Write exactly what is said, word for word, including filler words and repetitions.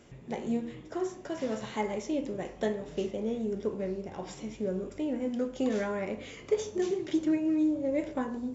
like you cause cause it was a highlight so you have to like turn your face and then you look very like obsessed with your looks then you like that looking around right then she doesn't videoing me eh very funny